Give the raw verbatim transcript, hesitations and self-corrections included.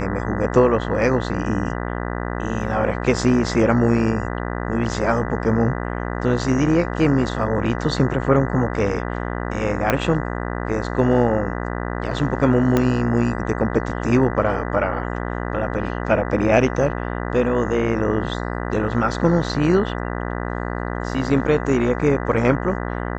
me jugué todos los juegos y, y, y la verdad es que sí, sí era muy, muy viciado Pokémon. Entonces sí diría que mis favoritos siempre fueron como que eh, Garchomp, que es como, ya es un Pokémon muy, muy de competitivo para, para, para, para pelear y tal, pero de los, de los más conocidos, sí siempre te diría que, por ejemplo,